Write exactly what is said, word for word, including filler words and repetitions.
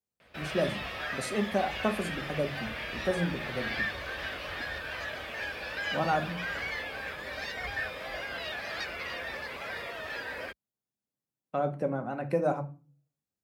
مش لازم. بس انت احتفظ بالحاجات دي، التزم بالحاجات دي. وانا عارف. طيب تمام، انا كده